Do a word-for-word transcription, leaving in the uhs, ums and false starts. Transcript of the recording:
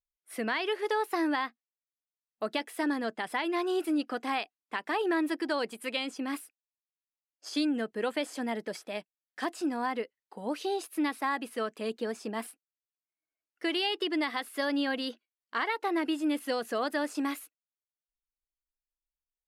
スマイル不動産は、お客様の多彩なニーズに応え、高い満足度を実現します。真のプロフェッショナルとして、価値のある高品質なサービスを提供します。クリエイティブな発想により、新たなビジネスを創造します。